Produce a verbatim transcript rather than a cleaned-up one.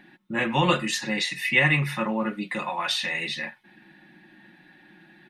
Wy wolle ús reservearring foar oare wike ôfsêze.